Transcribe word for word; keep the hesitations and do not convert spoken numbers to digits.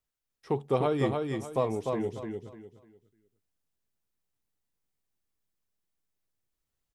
Çok daha iyi. Daha iyi. Star Wars'a göre.